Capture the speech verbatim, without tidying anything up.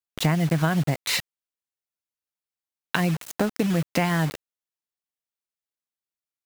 Janet Ivanovich. I'd spoken with Dad.